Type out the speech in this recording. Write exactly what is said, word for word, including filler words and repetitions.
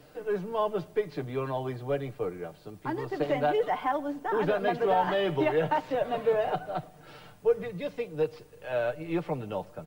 There's a marvellous picture of you on all these wedding photographs, and people saying, saying that... who the hell was that? Who was that next to our Mabel? Yeah, yes. I don't remember it. But do, do you think that... Uh, you're from the North Country.